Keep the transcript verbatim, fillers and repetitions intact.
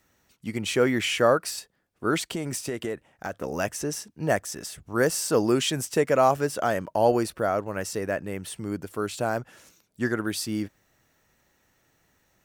You can show your Sharks versus Kings ticket at the LexisNexis Risk Solutions Ticket Office. I am always proud when I say that name smooth the first time. You're going to receive